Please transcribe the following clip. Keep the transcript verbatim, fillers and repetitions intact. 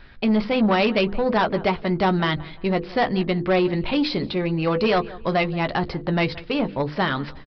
In the same way, they pulled out the deaf and dumb man, who had certainly been brave and patient during the ordeal, although he had uttered the most fearful sounds.